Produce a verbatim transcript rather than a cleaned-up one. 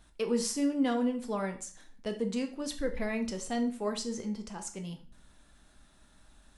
It was soon known in Florence that the Duke was preparing to send forces into Tuscany.